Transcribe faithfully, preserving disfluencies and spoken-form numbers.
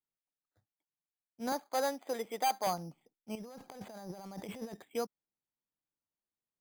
No es poden sol·licitar ponts, ni dues persones de la mateixa secció.